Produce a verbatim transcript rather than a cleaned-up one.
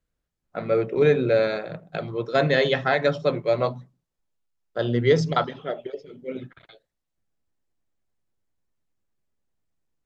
أما بتقول ال... أما بتغني أي حاجة صوتها بيبقى نقي، فاللي بيسمع بيفهم بيفهم كل حاجة.